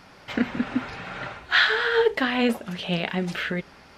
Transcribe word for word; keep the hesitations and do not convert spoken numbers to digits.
Guys, okay, I'm pretty